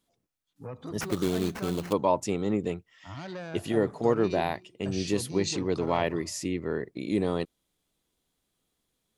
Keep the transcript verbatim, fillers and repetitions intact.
This could be anything, the football team, anything. If you're a quarterback and you just wish you were the wide receiver, you know, and